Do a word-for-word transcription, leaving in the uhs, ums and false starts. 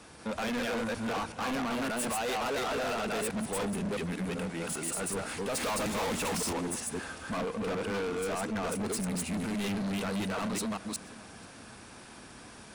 eine, eine meiner zwei aller, aller, aller besten Freundinnen, die mit mir unterwegs ist. Also das darf ich euch auch so mal unter, äh, sagen, das wird ziemlich übel nehmen, wie an jeden Abend so machen muss.